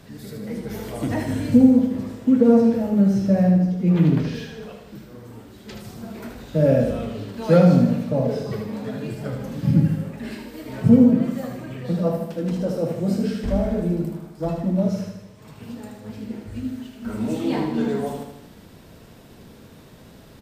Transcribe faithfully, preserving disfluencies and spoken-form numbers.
who, who doesn't understand English? Uh, German, of course. Who? Und auf, wenn ich das auf Russisch frage, wie sagt man das?